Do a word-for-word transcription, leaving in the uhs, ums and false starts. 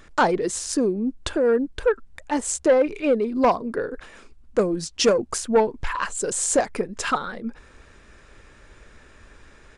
I'd as soon turn Turk as stay any longer. Those jokes won't pass a second time.